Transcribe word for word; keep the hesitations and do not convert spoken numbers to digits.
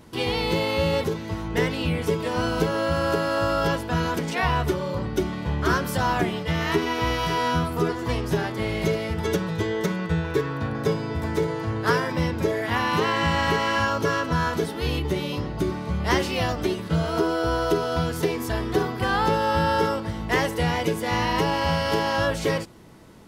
Many years ago, I was bound to travel. I'm sorry now for the things I did. I remember how my mom was weeping as she held me close, saying, "Son, don't go," as Daddy's out.